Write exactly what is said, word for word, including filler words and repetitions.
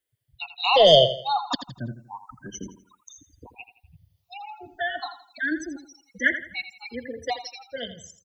You can text friends.